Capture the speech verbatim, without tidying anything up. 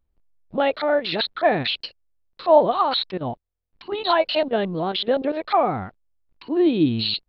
My car just crashed. Call the hospital. Please, I can't. I'm lodged under the car. Please.